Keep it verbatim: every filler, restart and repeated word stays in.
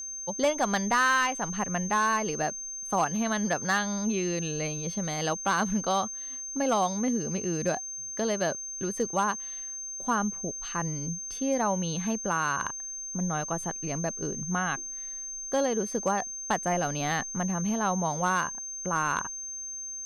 เล่นกับมันได้สัมผัสมันได้หรือแบบสอนให้มันแบบนั่งยืนอะไรอย่างเงี้ยใช่ไหมแล้วปลามันก็ไม่ร้องไม่หือไม่อือด้วยก็เลยแบบรู้สึกว่าความผูกพันที่เรามีให้ปลามันน้อยกว่าสัตว์เลี้ยงแบบอื่นมากก็เลยรู้สึกว่าปัจจัยเหล่านี้มันทำให้เรามองว่าปลา